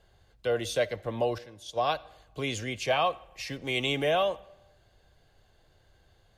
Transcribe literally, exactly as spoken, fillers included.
thirty second promotion slot. Please reach out, shoot me an email.